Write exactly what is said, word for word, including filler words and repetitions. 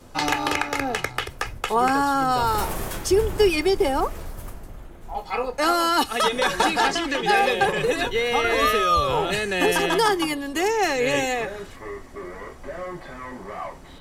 와, 지금 또 예매돼요? 어, 바로, 바로 아, 예매 지금 가시면 됩니다. 네. 예, 바로 해주세요. 네네. 어, 장난 아니겠는데? 네. 예.